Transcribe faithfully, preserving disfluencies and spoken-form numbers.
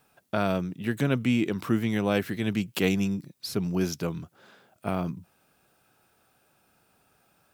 um, you're going to be improving your life. You're going to be gaining some wisdom. Um,